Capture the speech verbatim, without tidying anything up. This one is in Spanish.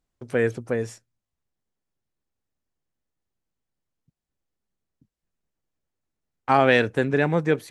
Tú puedes, tú puedes. A ver, tendríamos de opción.